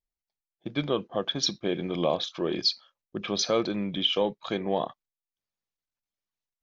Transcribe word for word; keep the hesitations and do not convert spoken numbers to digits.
He did not participate in the last race, which was held in Dijon-Prenois.